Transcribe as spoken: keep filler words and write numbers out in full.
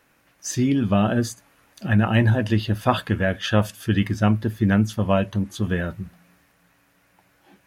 Ziel war es, eine einheitliche Fachgewerkschaft für die gesamte Finanzverwaltung zu werden.